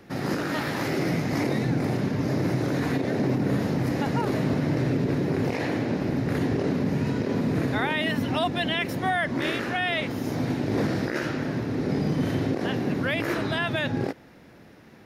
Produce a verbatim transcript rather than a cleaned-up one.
Alright, this is Open Expert main race. Race eleven.